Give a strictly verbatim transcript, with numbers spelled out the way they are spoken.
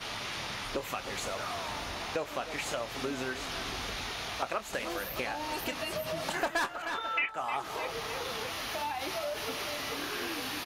Go fuck yourself. Go fuck yourself, losers. Fuck it, I'm staying for it. Yeah. Get this. Fuck off.